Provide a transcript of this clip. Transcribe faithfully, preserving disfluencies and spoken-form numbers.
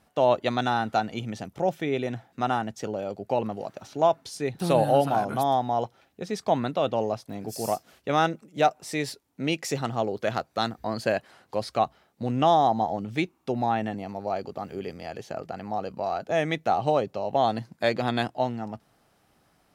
katsoo ja mä näen tämän ihmisen profiilin. Mä näen, että sillä on joku kolmevuotias lapsi. Toi se on omalla naamalla. Ja siis kommentoi tollaista niinku kura. Ja, mä en, ja siis miksi hän haluaa tehdä tämän on se, koska mun naama on vittumainen ja mä vaikutan ylimieliseltä. Niin mä olin vaan, että ei mitään hoitoa vaan, niin eiköhän ne ongelmat